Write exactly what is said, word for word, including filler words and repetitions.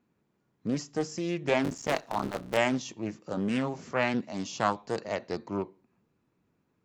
Mister Xi then sat on a bench with a male friend and shouted at the group.